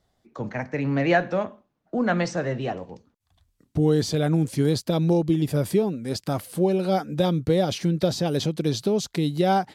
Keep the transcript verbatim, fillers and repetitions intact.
con carácter inmediato, una mesa de diálogo. Pues el anuncio de esta movilización, de esta huelga, dan pé a xuntas a les otras dos que ya